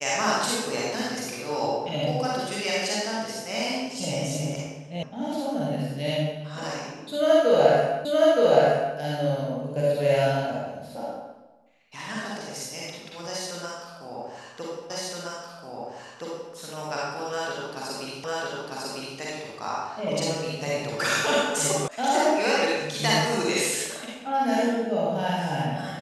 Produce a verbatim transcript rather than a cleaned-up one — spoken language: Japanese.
いや、まあ、中高やったんですけど、高校は途中で辞めちゃったんですね、いちねんせいで。ええええ。え、ああ、そうなんですね。はい。その後はその後は、あの、部活はやらなかったんですか？やらなかったですね。と友達となんかこう、友達となんかこう、どその学校の後どっか遊びにこの後どっか遊びに行ったりとか、ええお茶飲みに行ったりとか、ええ。そう、帰宅ああ。いわゆる帰宅部です。ああ、なるほど、はいはい。はい。